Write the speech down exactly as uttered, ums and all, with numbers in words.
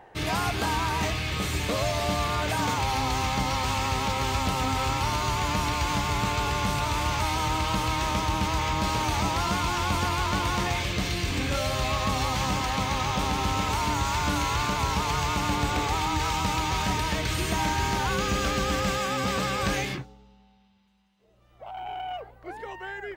Let's go, baby!